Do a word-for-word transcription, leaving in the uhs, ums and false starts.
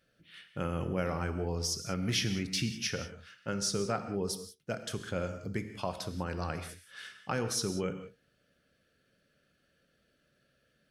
uh, where I was a missionary teacher, and so that was that took a, a big part of my life. I also worked